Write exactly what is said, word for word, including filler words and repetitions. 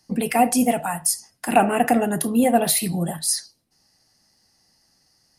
complicats i drapats, que remarquen l'anatomia de les figures.